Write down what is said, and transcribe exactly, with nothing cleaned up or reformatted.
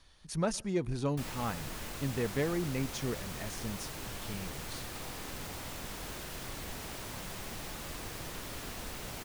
It must be of his own kind, in their very nature and essence, kings.